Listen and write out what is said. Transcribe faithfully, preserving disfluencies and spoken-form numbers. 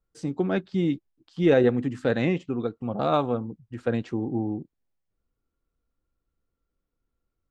assim, como é que, que aí é muito diferente do lugar que tu morava? Diferente o, o...